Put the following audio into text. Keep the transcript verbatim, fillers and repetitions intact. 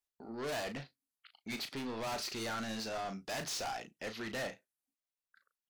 read H P Blavatsky on his um, bedside every day.